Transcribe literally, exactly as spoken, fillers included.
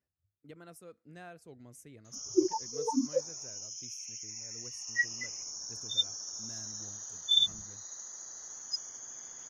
Ja, men alltså, när såg man senast? Man, man har ju sett såhär att Disney-filmer eller Western-filmer, det står såhär Man Wanted hundra.